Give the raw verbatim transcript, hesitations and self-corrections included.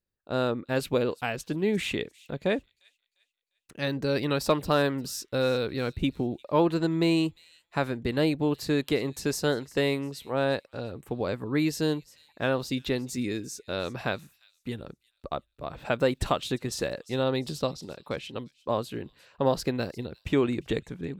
um, as well as the new shit. Okay. And, uh, you know, sometimes, uh, you know, people older than me haven't been able to get into certain things, right, uh, for whatever reason. And obviously Gen Zers um, have, you know, I, I, have they touched a cassette? You know what I mean? Just asking that question. I'm answering, I'm asking that, you know, purely objectively